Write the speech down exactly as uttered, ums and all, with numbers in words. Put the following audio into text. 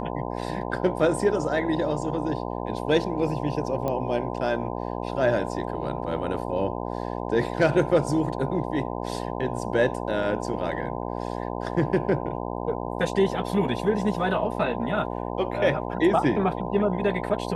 Passiert das eigentlich auch so, was ich. Entsprechend muss ich mich jetzt auch mal um meinen kleinen Schreihals hier kümmern, weil meine Frau, der gerade versucht, irgendwie ins Bett äh, zu rageln. Verstehe ich absolut. Ich will dich nicht weiter aufhalten, ja. Okay, äh, hat easy. Spaß gemacht, mit dir mal wieder gequatscht zu